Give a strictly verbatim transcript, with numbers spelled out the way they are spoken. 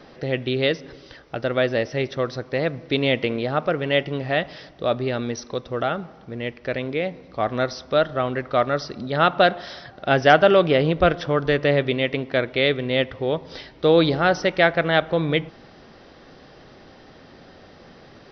हैं डिहेज, अदरवाइज ऐसा ही छोड़ सकते हैं। विनेटिंग, यहाँ पर विनेटिंग है तो अभी हम इसको थोड़ा विनेट करेंगे कॉर्नर्स पर, राउंडेड कॉर्नर्स। यहाँ पर ज़्यादा लोग यहीं पर छोड़ देते हैं विनेटिंग करके, विनेट हो। तो यहाँ से क्या करना है आपको, मिड